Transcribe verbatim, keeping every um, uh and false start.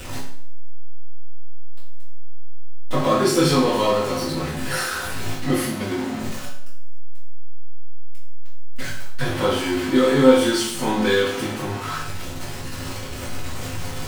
Agora esteja lavada, está tudo bem. No fundo. É pá, juro. Eu, eu às vezes pondero, tipo.